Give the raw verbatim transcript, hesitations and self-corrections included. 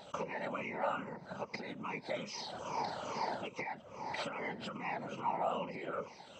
Anyway, Your Honor, in my case, again, Sergeant Command is not around here.